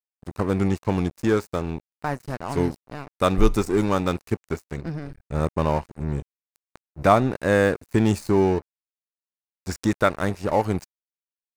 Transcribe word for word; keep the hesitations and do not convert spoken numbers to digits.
wenn du nicht kommunizierst, dann weiß ich halt auch so, nicht, ja. Dann wird es irgendwann, dann kippt das Ding. Mhm. Dann hat man auch irgendwie. Dann äh, finde ich so, das geht dann eigentlich auch ins